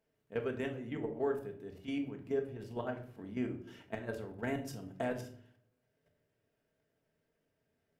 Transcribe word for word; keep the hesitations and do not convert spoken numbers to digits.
Evidently, you were worth it, that he would give his life for you. And as a ransom, as